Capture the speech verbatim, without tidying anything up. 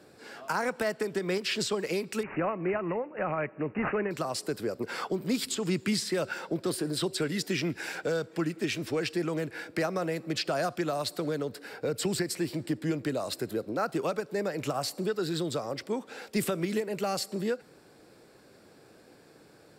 Arbeitende Menschen sollen endlich ja, mehr Lohn erhalten und die sollen entlastet werden. Und nicht so wie bisher unter den sozialistischen äh, politischen Vorstellungen permanent mit Steuerbelastungen und äh, zusätzlichen Gebühren belastet werden. Na, die Arbeitnehmer entlasten wir, das ist unser Anspruch. Die Familien entlasten wir.